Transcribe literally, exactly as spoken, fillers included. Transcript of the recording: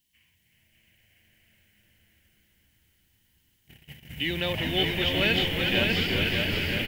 Do you know what a wolf whistle is?